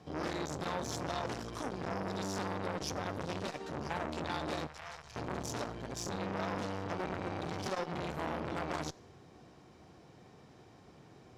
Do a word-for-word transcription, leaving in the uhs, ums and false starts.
Please don't slow. Hold on to the sound of traveling echo. How can I let I'm stuck in the same road? I remember when you drove me home and I watched